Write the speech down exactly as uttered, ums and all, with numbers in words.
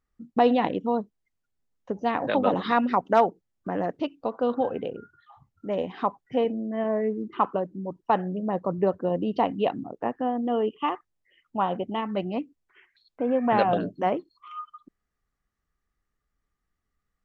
bay nhảy thôi. Thực ra cũng dạ không vâng. phải là ham học đâu, mà là thích có cơ hội để để học thêm. Uh, học là một phần nhưng mà còn được uh, đi trải nghiệm ở các uh, nơi khác ngoài Việt Nam mình ấy. Thế nhưng mà dạ vâng. đấy